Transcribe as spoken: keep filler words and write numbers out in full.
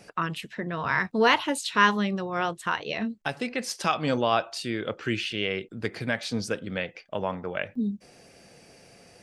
entrepreneur. What has traveling the world taught you? I think it's taught me a lot to appreciate the connections that you make along the way. Mm.